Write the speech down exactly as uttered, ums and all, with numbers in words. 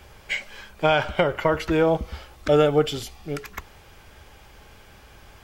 uh, or Clarksdale, uh, that which is